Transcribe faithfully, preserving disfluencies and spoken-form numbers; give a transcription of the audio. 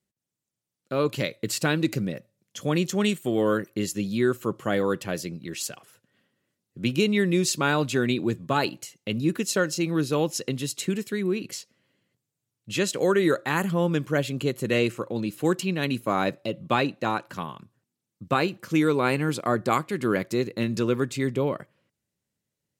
Okay, it's time to commit. twenty twenty-four is the year for prioritizing yourself. Begin your new smile journey with Byte, and you could start seeing results in just two to three weeks. Just order your at-home impression kit today for only fourteen ninety-five at byte dot com. Byte clear liners are doctor-directed and delivered to your door.